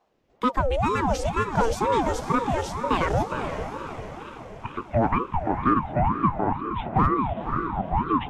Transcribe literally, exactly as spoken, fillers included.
que combina la música con sonidos propios de la ropa.